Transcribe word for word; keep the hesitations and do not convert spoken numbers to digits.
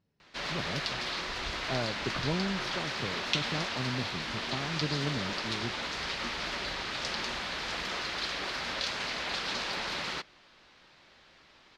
Yeah, that's right. Uh, the clone Starkiller sets out on a mission to find and eliminate the original.